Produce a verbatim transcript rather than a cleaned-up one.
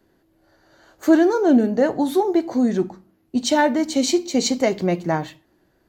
Fırının önünde uzun bir kuyruk, içeride çeşit çeşit ekmekler.